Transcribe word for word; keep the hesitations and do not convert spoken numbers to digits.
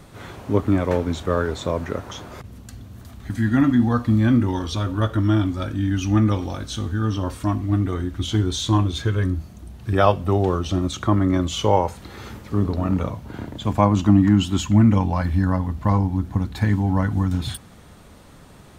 looking at all these various objects. If you're going to be working indoors, I'd recommend that you use window light. So here's our front window. You can see the sun is hitting the outdoors and it's coming in soft through the window. So if I was going to use this window light here, I would probably put a table right where this